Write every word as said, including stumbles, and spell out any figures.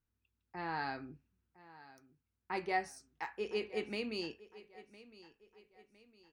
um, um, I guess it, it, it made me, it, it made me, it, it made me